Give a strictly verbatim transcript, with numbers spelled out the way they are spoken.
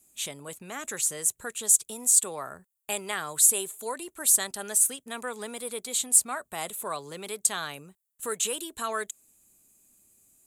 with mattresses purchased in-store. And now save forty percent on the Sleep Number limited edition smart bed for a limited time. For J D Power